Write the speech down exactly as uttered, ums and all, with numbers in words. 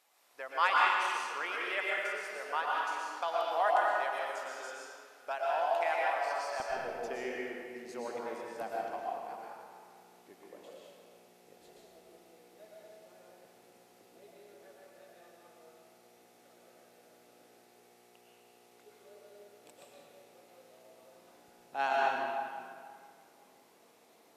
There might be some green differences, there might be some color marking differences, but all cattle are susceptible to these organisms that we're talking about. Good question. Yes. Um,